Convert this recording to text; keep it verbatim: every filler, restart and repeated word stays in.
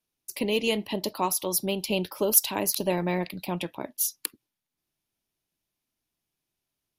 Canadian Pentecostals maintained close ties to their American counterparts.